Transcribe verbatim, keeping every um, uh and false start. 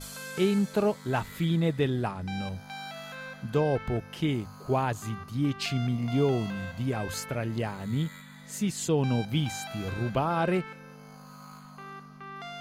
entro la fine dell'anno, dopo che quasi dieci milioni di australiani si sono visti rubare